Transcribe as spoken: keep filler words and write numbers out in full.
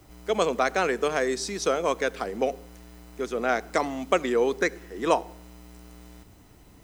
今日同大家嚟到係思想一個嘅題目，叫做咧禁不了的喜樂。